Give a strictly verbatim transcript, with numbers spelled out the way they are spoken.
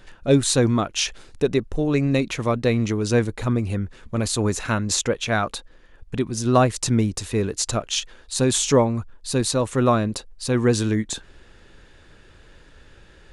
oh so much, that the appalling nature of our danger was overcoming him when I saw his hand stretch out. But it was life to me to feel its touch, so strong, so self-reliant, so resolute.